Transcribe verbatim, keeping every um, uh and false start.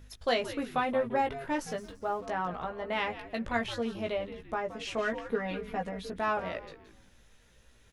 place, we find a red crescent well down on the neck and partially hidden by the short gray feathers about it.